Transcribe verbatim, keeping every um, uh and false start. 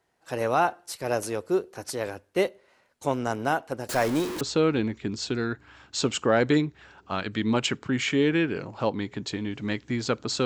彼は力強く立ち上がって困難な戦いに and consider subscribing. Uh, it'd be much appreciated. It'll help me continue to make these episodes.